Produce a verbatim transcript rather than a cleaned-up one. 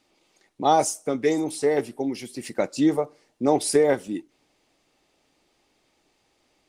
Mas também não serve como justificativa, não serve